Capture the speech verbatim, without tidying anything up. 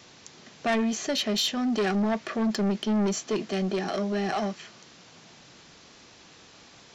But research has shown they are more prone to making mistakes than they are aware of.